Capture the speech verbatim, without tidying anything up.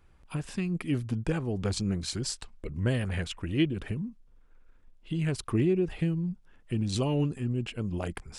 I think if the devil doesn't exist, but man has created him, he has created him in his own image and likeness.